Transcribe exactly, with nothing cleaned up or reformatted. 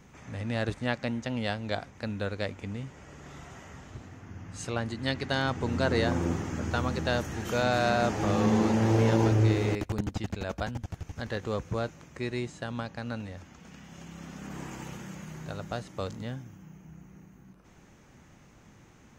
Nah ini harusnya kenceng ya, nggak kendor kayak gini. Selanjutnya kita bongkar ya. Pertama kita buka baut yang pakai kunci delapan, ada dua buat kiri sama kanan ya. Kita lepas bautnya.